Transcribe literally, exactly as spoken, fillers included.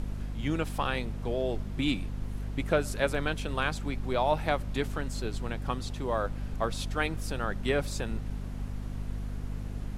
unifying goal be? Because as I mentioned last week, we all have differences when it comes to our, our strengths and our gifts, and